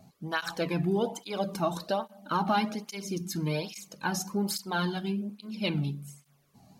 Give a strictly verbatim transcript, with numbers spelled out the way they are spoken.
Nach der Geburt ihrer Tochter arbeitete sie zunächst als Kunstmalerin in Chemnitz.